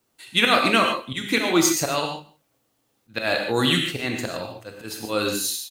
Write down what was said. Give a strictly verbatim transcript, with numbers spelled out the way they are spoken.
You know, you know, you can always tell that or you can tell that this was